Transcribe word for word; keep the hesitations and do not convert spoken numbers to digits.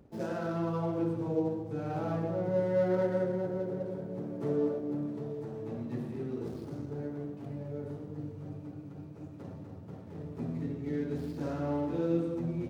Sound of hope that I heard, and if you listen very carefully, you can hear the sound of me.